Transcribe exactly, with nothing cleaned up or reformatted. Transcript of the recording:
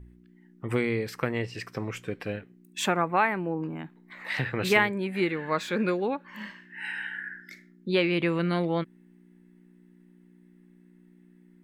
Вы склоняетесь к тому, что это... Шаровая молния. Я не верю в ваше эн эл о. Я верю в эн эл о.